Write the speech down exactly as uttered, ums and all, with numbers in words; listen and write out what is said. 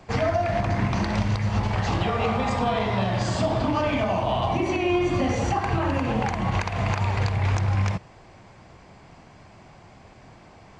Signori, questo è il sottomarino. This is the submarine.